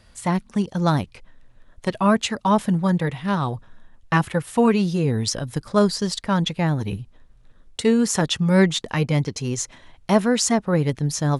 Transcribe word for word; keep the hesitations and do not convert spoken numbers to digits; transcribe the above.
exactly alike that Archer often wondered how, after forty years of the closest conjugality, two such merged identities ever separated themselves